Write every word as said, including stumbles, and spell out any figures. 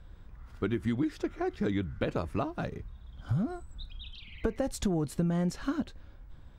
But if you wish to catch her, you'd better fly. Huh? But that's towards the man's hut.